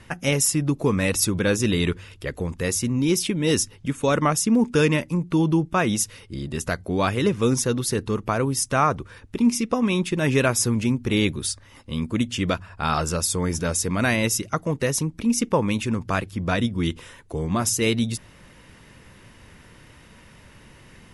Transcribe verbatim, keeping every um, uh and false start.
S do Comércio Brasileiro, que acontece neste mês de forma simultânea em todo o país, e destacou a relevância do setor para o Estado, principalmente na geração de empregos. Em Curitiba, as ações da Semana S acontecem principalmente no Parque Barigüi, com uma série de